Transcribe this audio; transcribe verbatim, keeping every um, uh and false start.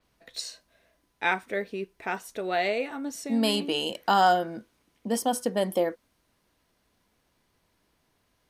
after he passed away, I'm assuming. Maybe. Um, this must have been therapy.